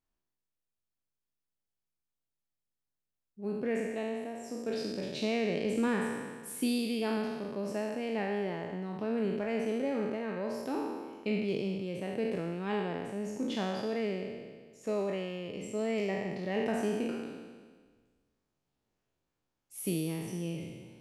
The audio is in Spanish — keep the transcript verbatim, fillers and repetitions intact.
Uy, pero ese plan está súper, súper chévere. Es más, si digamos por cosas de la vida no pueden venir para diciembre, ahorita en agosto empie- empieza el Petronio Álvarez. ¿Has escuchado sobre, sobre esto de la cultura del Pacífico? Sí, así es.